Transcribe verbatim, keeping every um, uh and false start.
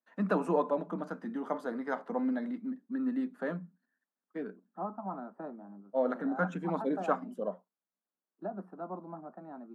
أنت وذوقك بقى ممكن مثلًا تدّي له خمسة جنيه كده احترام منك لي م منّي ليك فاهم؟ كده. آه طبعًا أنا فاهم يعني، بس آه، لكن ما كانش في مصاريف حتى شحن يعني بصراحة. لأ، بس ده برضه مهما كان يعني بي